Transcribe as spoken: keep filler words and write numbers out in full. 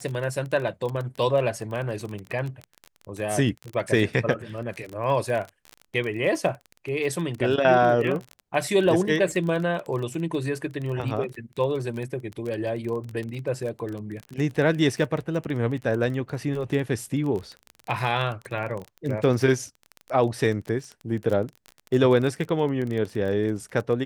Semana Santa la toman toda la semana, eso me encanta. O sea, sí, vacaciones sí. toda la semana, que no, o sea, qué belleza, que eso me encanta. Claro. Ha sido la es única que... semana o los únicos días que he tenido libres en todo el semestre que tuve allá, y yo, bendita sea Colombia. Literal, y es que aparte la primera mitad del año casi no tiene festivos. Ajá, claro. claro. Entonces, ausentes, literal. Y lo bueno es que como mi universidad es católica,